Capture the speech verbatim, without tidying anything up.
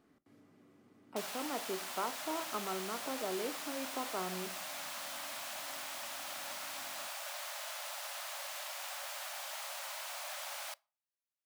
Això mateix passa amb el mapa de l'Eix Mediterrani.